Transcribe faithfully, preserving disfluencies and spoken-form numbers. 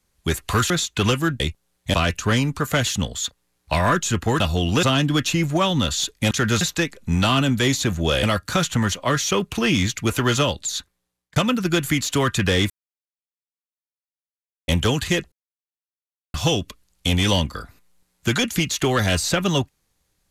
with purchase delivered by and by trained professionals. Our arts support a whole designed to achieve wellness in a sadistic, non-invasive way, and our customers are so pleased with the results. Come into the Good Feet store today and don't hit hope any longer. The Good Feet store has seven locations